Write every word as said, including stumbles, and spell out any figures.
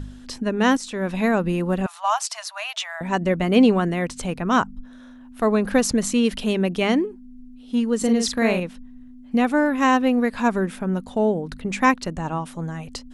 The master of Harrowby would have lost his wager had there been anyone there to take him up. For when Christmas Eve came again, he was in his grave, never having recovered from the cold contracted that awful night.